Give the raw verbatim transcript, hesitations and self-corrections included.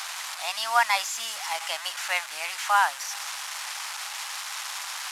Anyone I see, I can make friends very fast.